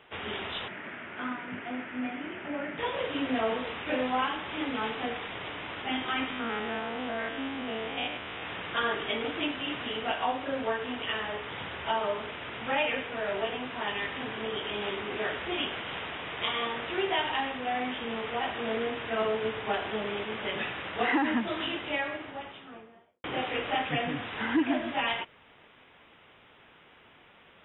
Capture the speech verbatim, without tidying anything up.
beach. Um, as many, or some of you know, for the last ten months I've spent my time learning music um, in the Saint D C, but also working as a writer for a wedding planner company in New York City. And through that I've learned, you know, what linens go with what linens and what crystals you pair with what china, et cetera, et cetera. And because of that,